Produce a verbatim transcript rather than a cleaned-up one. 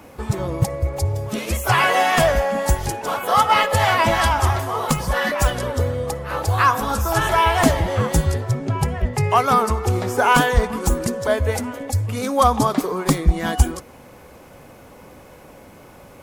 Ọlọ́run kì í sáré kì í pẹ́dẹ́ kì í wọ mọ́tò rìnrìn àjò.